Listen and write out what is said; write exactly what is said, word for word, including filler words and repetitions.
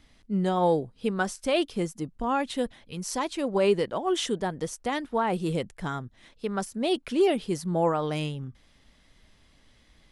No, he must take his departure in such a way that all should understand why he had come. He must make clear his moral aim.